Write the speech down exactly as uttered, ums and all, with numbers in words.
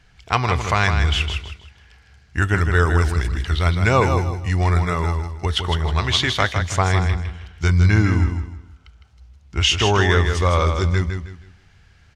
I'm going to find this one. You're going to bear with me because I know you want to know what's going on. Let me see if I can find the new, the story of uh, the new